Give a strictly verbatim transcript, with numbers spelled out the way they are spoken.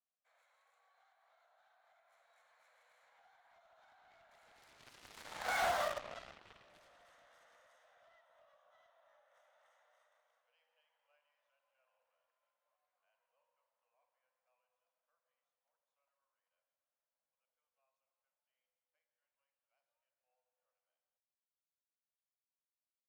Patriot League basketball tournament.